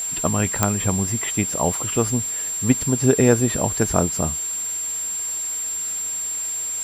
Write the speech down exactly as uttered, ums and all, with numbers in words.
Südamerikanischer Musik stets aufgeschlossen, widmete er sich auch der Salsa.